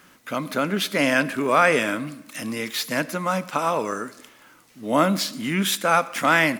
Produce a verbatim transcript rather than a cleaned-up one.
come to understand who I am and the extent of my power once you stop trying